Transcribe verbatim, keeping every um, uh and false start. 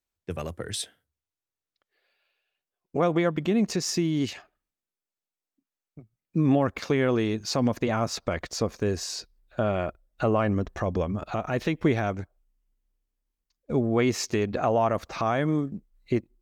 developers? Well, we are beginning to see more clearly some of the aspects of this uh, alignment problem. Uh, I think we have wasted a lot of time. It